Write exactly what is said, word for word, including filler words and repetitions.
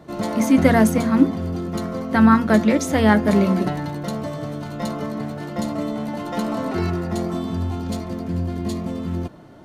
इसी तरह से हम तमाम कटलेट्स तैयार कर लेंगे।